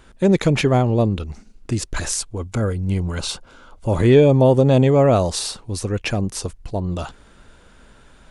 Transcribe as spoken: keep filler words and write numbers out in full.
In the country round London, these pests were very numerous, for here more than anywhere else was there a chance of plunder.